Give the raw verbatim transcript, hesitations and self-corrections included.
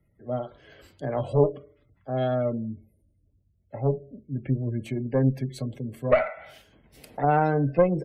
Uh, and I hope, um, I hope the people who tuned in took something from it. And things